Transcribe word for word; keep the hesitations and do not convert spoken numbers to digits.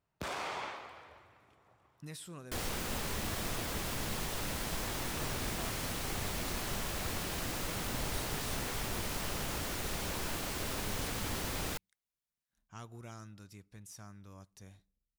Nessuno deve... augurandoti e pensando a te.